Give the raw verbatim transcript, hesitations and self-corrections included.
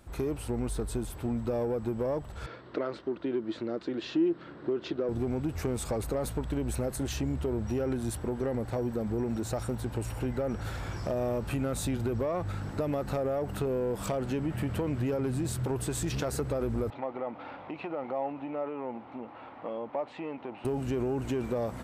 ქებს, რომელსაც ეს რთული დაავადება აქვთ, ტრანსპორტირების ნაწილში გვერდში დავდგმოდით ჩვენს ხალხს. ტრანსპორტირების ნაწილში, იმიტომ რომ დიალიზის პროგრამა თავიდან ბოლომდე სახელმწიფოს მხრიდან ფინანსირდება და მათ არ აქვთ ხარჯები თვითონ დიალიზის პროცესის ჩასატარებლად, მაგრამ იქიდან გამომდინარე, რომ პაციენტებს ზოგჯერ ორჯერ და